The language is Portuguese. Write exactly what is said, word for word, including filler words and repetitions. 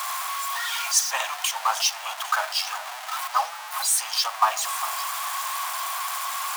E espero que o batimento cardíaco não seja mais um mal.